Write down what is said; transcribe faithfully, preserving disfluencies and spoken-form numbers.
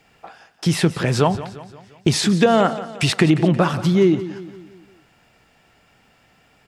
qui se présente, et soudain, puisque les bombardiers